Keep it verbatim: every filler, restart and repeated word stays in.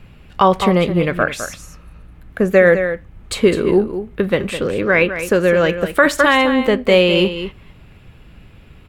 alternate, alternate universe. Because there, there are two, two eventually, eventually right? right? So they're so like they're the like first, first time, time that they